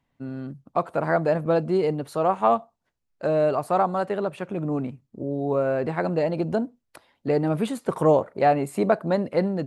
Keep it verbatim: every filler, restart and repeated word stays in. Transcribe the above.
مم. اكتر حاجه مضايقاني في البلد دي ان بصراحه آه، الاسعار عماله تغلى بشكل جنوني، ودي حاجه مضايقاني جدا. لان مفيش استقرار، يعني سيبك من ان